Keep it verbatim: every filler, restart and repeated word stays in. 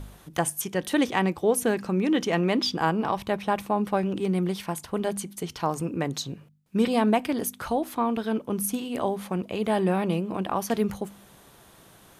Das zieht natürlich eine große Community an Menschen an. Auf der Plattform folgen ihr nämlich fast hundertsiebzigtausend Menschen. Miriam Meckel ist Co-Founderin und C E O von Ada Learning und außerdem Prof-